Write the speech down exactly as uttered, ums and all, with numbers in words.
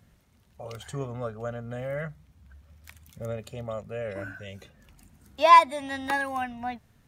Oh, there's two of them. Like went in there, and then it came out there. I think. Yeah, then another one like